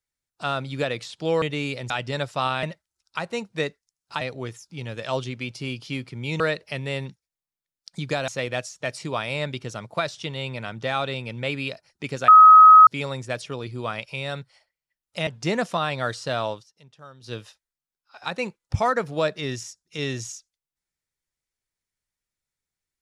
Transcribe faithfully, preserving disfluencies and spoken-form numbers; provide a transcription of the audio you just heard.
Um, you got to explore it and identify. And I think that I, with, you know, the L G B T Q community, and then you got to say that's that's who I am because I'm questioning and I'm doubting, and maybe because I have feelings, that's really who I am. And identifying ourselves in terms of, I think part of what is is